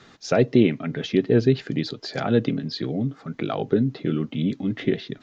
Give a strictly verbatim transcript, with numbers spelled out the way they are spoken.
Seitdem engagiert er sich für die soziale Dimension von Glauben, Theologie und Kirche.